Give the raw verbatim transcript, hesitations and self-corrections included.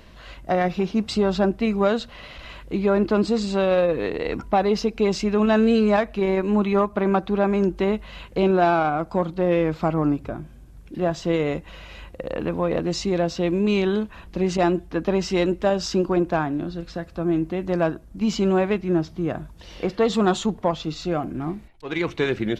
eh, egipcios antiguos. Yo entonces eh, parece que ha sido una niña que murió prematuramente en la corte faraónica. De hace, eh, le voy a decir, hace mil trescientos cincuenta años exactamente, de la diecinueve dinastía. Esto es una suposición, ¿no? ¿Podría usted definir